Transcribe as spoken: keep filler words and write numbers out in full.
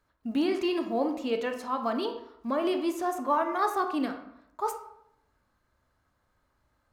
Built in home theatre छ भनी मैले विश्वास गर्न सकिनँ। कस्तो